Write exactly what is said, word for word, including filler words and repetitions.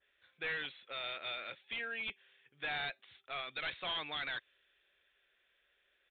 there's uh, a theory that uh, that I saw online.